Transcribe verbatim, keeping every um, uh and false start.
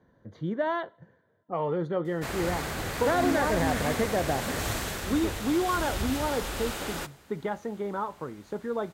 Guarantee that? Oh, there's no guarantee of that. But Probably not gonna happen. I take that back. We we wanna we wanna take the, the guessing game out for you. So if you're like,